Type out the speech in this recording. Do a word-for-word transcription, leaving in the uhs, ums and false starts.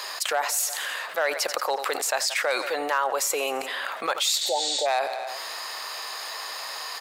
stress, very typical princess trope, and now we're seeing much stronger